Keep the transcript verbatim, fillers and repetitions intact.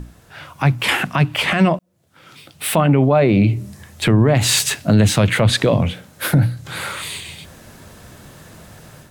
I, ca- I cannot find a way to rest unless I trust God.